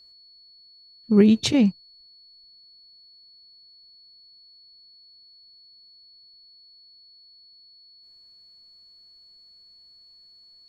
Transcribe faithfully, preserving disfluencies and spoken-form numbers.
Richie?